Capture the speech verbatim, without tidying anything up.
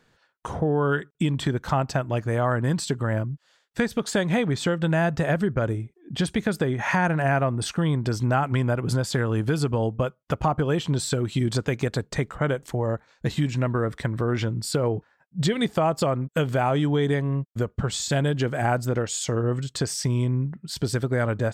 core into the content like they are in Instagram, Facebook's saying, hey, we served an ad to everybody. Just because they had an ad on the screen does not mean that it was necessarily visible, but the population is so huge that they get to take credit for a huge number of conversions. So do you have any thoughts on evaluating the percentage of ads that are served to seen specifically on a desktop